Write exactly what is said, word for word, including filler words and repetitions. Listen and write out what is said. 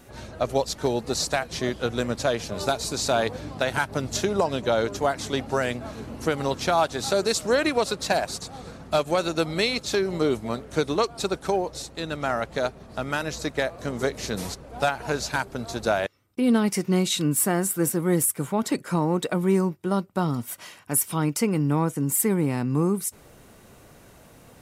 of what's called the statute of limitations. That's to say, they happened too long ago to actually bring criminal charges. So this really was a test of whether the Me Too movement could look to the courts in America and manage to get convictions. That has happened today. The United Nations says there's a risk of what it called a real bloodbath as fighting in northern Syria moves